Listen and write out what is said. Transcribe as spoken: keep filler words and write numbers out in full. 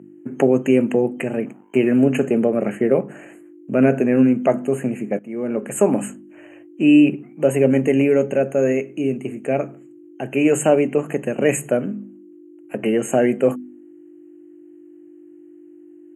poco tiempo, que requieren mucho tiempo me refiero, van a tener un impacto significativo en lo que somos. Y básicamente el libro trata de identificar aquellos hábitos que te restan, aquellos hábitos